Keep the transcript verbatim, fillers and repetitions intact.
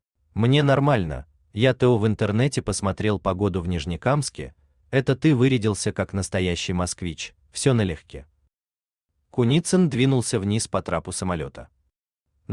Мне нормально, я ТО в интернете посмотрел погоду в Нижнекамске, это ты вырядился как настоящий москвич, все налегке. Куницын двинулся вниз по трапу самолета.